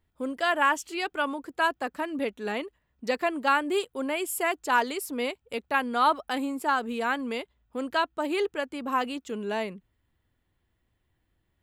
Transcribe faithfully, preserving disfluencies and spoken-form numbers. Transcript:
हुनका राष्ट्रीय प्रमुखता तखन भेटलनि जखन गान्धी उन्नैस सए चालिस मे एकटा नव अहिंसा अभियानमे हुनका पहिल प्रतिभागी चुनलनि।